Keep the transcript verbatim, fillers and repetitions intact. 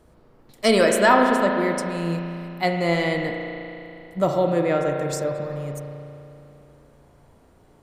Anyway, so that was just like weird to me. And then the whole movie, I was like, they're so horny. It's